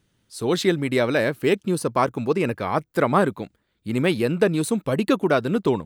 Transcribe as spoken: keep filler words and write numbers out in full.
Social மீடியாவுல fake நியூஸ பார்க்கும்போது எனக்கு ஆத்திரமா இருக்கும். இனிமே எந்த நியூஸும் படிக்கக் கூடாதுன்னு தோணும்.